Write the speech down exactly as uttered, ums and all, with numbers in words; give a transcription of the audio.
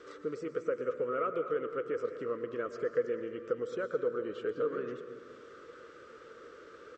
Заместитель председателя Верховной Рады Украины, профессор Киево-Могилянской академии Виктор Мусьяка. Добрый вечер. Добрый вечер.